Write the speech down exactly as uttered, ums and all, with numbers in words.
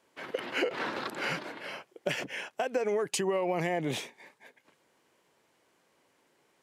That doesn't work too well one-handed.